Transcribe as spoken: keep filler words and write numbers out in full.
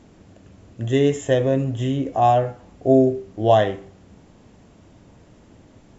J seven G R O Y